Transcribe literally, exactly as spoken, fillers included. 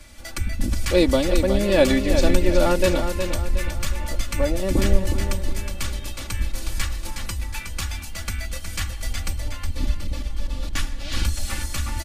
Eh, banyak penyu ya, di ujung sana juga ada nak. Banyaknya penyu.